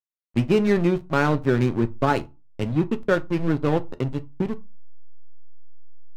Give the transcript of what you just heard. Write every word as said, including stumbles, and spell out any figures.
Begin your new smile journey with Byte, and you could start seeing results in just two to